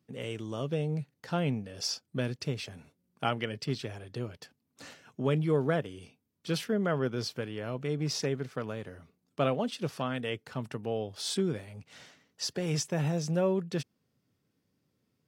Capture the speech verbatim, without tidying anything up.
a loving kindness meditation. I'm going to teach you how to do it. When you're ready, just remember this video, maybe save it for later. But I want you to find a comfortable, soothing space that has no distractions.